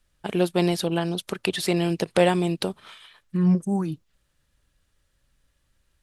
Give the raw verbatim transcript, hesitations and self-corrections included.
a los venezolanos porque ellos tienen un temperamento muy